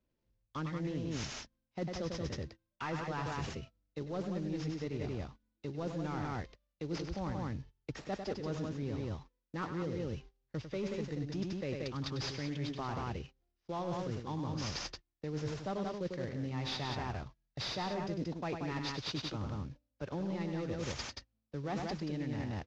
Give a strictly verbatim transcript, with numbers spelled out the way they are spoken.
On her knees, head tilted, eyes glassy. It wasn't a music video. It wasn't art. It was porn, except it wasn't real. Not really. Her face had been deep-faked onto a stranger's body. Flawlessly, almost. There was a subtle flicker in the eyeshadow. A shadow didn't quite match the cheekbone, but only I noticed. The rest of the internet